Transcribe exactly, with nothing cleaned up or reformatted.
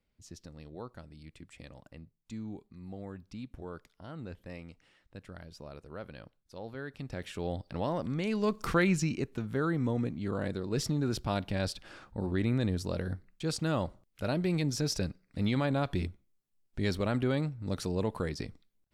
consistently work on the YouTube channel and do more deep work on the thing that drives a lot of the revenue. It's all very contextual. And while it may look crazy at the very moment you're either listening to this podcast or reading the newsletter, just know that I'm being consistent and you might not be, because what I'm doing looks a little crazy.